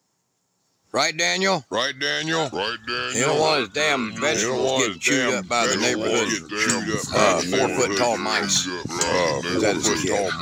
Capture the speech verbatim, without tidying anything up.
Right, Daniel? Right, Daniel? Right, Daniel? You don't want his damn vegetables get chewed up by the neighborhood uh, four-foot-tall mice. Uh, that is a kid.